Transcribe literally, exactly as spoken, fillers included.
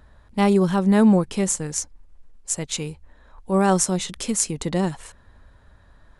"Now you will have no more kisses," said she, "or else I should kiss you to death."